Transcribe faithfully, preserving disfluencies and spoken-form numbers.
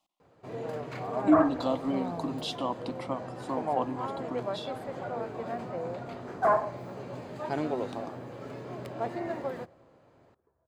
Even the guardrail couldn't stop the truck from falling off the bridge. 다른 걸로 사. 맛있는 걸로.